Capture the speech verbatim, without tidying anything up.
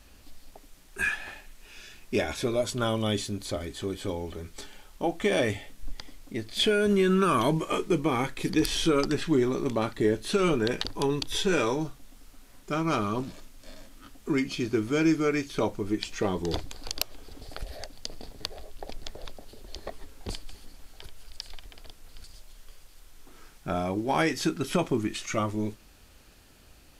Yeah, so that's now nice and tight, so it's holding. Okay, you turn your knob at the back, this uh, this wheel at the back here, turn it until that arm reaches the very very top of its travel. Uh, why it's at the top of its travel